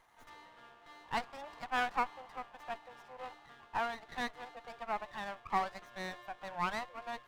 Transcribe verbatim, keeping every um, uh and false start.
I think if I were talking to a prospective student, I would encourage them to think about the kind of college experience that they wanted when they're